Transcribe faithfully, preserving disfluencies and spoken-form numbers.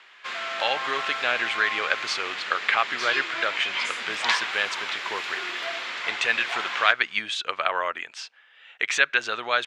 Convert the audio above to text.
All Growth Igniters Radio episodes are copyrighted productions of Business Advancement Incorporated, intended for the private use of our audience. Except as otherwise